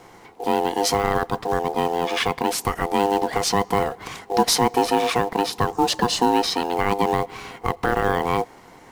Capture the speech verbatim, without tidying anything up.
Dejiny Izraela, potom máme dejiny Ježiša Krista a dejiny Ducha Svätého. Duch Svätý s Ježišom Kristom úzko súvisí, my nájdeme paralelné